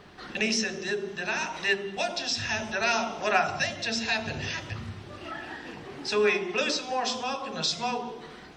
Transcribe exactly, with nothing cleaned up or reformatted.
And he said, did, did I, did what just happened, did I, what I think just happened, happen? So he blew some more smoke, and the smoke